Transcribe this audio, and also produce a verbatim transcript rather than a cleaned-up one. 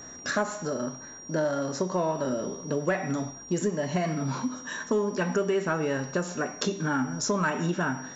cast the the so-called the the web, you know, using the hand, you know. So younger days ah, we are just like kid lah, so naive ah.